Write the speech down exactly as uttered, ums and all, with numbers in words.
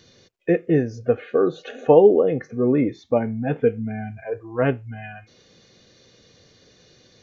It is the first full-length release by Method Man and Redman.